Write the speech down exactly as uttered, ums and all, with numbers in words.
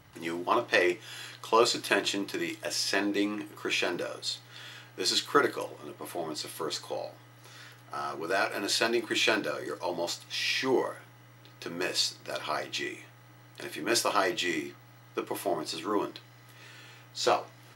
And you want to pay close attention to the ascending crescendos. This is critical in the performance of First Call. Uh, without an ascending crescendo, you're almost sure to miss that high G. And if you miss the high G, the performance is ruined. So,